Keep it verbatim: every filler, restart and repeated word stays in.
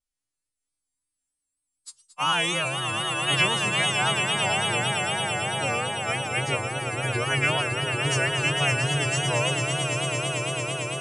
I don't forget that one. I don't, I don't, I know, because I keep my fingers crossed.